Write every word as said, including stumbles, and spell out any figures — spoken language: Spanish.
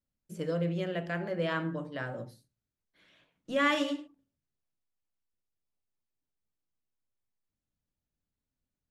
se dore bien la carne de ambos lados. Y ahí